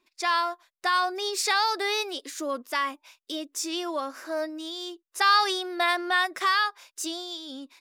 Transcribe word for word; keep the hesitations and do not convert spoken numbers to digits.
找到你，笑对你说在一起，我和你早已慢慢靠近。